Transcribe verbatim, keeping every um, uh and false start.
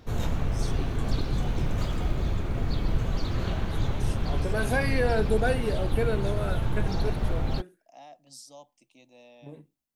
هتبقى زي دبي او كده اللي هو كاتب تركي او كده. آه بالظبط كده.